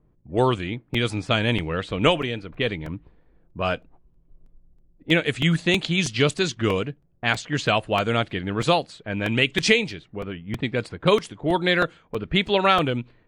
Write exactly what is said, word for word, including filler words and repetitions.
worthy. He doesn't sign anywhere, so nobody ends up getting him. But, you know, if you think he's just as good, ask yourself why they're not getting the results, and then make the changes. Whether you think that's the coach, the coordinator, or the people around him,